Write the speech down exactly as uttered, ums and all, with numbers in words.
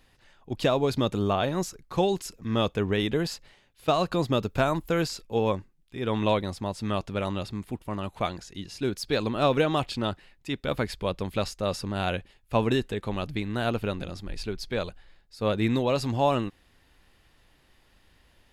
Och Cowboys möter Lions, Colts möter Raiders, Falcons möter Panthers, och det är de lagen som alltså möter varandra som fortfarande har en chans i slutspel. De övriga matcherna tippar jag faktiskt på att de flesta som är favoriter kommer att vinna, eller för den delen som är i slutspel. Så det är några som har en